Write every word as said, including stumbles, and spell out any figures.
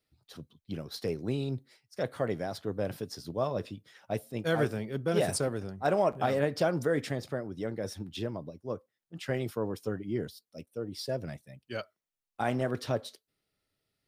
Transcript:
to, you know, stay lean. It's got cardiovascular benefits as well. I think, I think everything, I, it benefits yeah, everything. I don't want, yeah. I, and I, I'm very transparent with young guys in the gym. I'm like, look, I've been training for over thirty years, like thirty-seven, I think. Yeah. I never touched